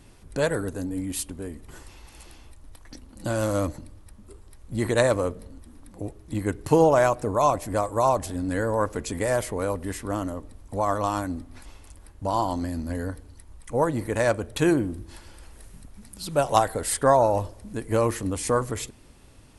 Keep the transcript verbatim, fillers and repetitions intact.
better than they used to be. Uh, you could have a, you could pull out the rods. You got rods in there, or if it's a gas well, just run a wireline bomb in there. Or you could have a tube. It's about like a straw that goes from the surface